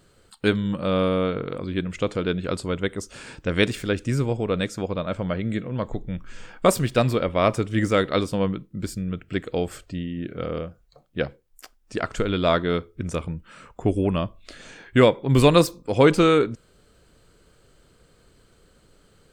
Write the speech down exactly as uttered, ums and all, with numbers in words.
Im, äh, also hier in einem Stadtteil, der nicht allzu weit weg ist. Da werde ich vielleicht diese Woche oder nächste Woche dann einfach mal hingehen und mal gucken, was mich dann so erwartet. Wie gesagt, alles nochmal mit, ein bisschen mit Blick auf die, äh, ja, die aktuelle Lage in Sachen Corona. Ja, und besonders heute